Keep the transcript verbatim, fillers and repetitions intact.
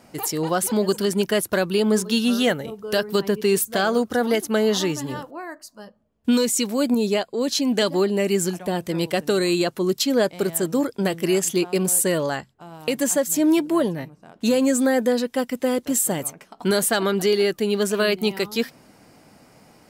У вас могут возникать проблемы с гигиеной. Так вот это и стало управлять моей жизнью. Но сегодня я очень довольна результатами, которые я получила от процедур на кресле Emsella. Это совсем не больно. Я не знаю даже, как это описать. На самом деле это не вызывает никаких